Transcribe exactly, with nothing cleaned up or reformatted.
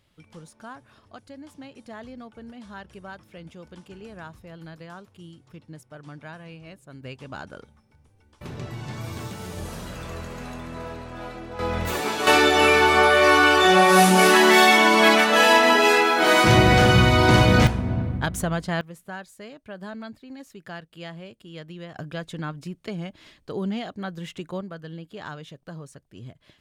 पुरस्कार। और टेनिस में इटालियन ओपन में हार के बाद फ्रेंच ओपन के लिए राफेल नडाल की फिटनेस पर मंडरा रहे हैं संदेह के बादल। अब समाचार विस्तार से। प्रधानमंत्री ने स्वीकार किया है कि यदि वे अगला चुनाव जीतते हैं तो उन्हें अपना दृष्टिकोण बदलने की आवश्यकता हो सकती है।